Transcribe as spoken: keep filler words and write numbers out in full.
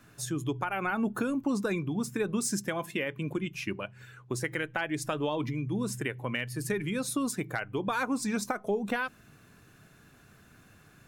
do Paraná no campus da indústria do Sistema Fiep em Curitiba. O secretário estadual de Indústria, Comércio e Serviços, Ricardo Barros, destacou que a